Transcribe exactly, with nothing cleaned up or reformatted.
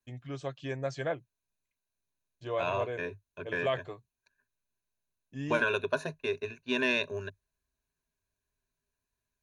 incluso aquí en Nacional, Giovanni Ah, ok, Moreno, ok, el ok. flaco. Y Bueno, lo que pasa es que él tiene un